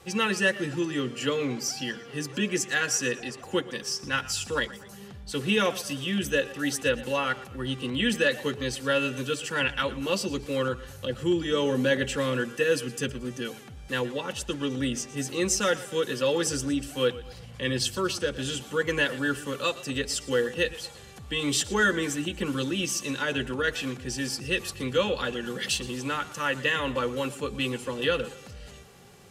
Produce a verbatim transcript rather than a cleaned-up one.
He's not exactly Julio Jones here. His biggest asset is quickness, not strength. So he opts to use that three-step block where he can use that quickness rather than just trying to out-muscle the corner like Julio or Megatron or Dez would typically do. Now watch the release. His inside foot is always his lead foot, and his first step is just bringing that rear foot up to get square hips. Being square means that he can release in either direction because his hips can go either direction. He's not tied down by one foot being in front of the other.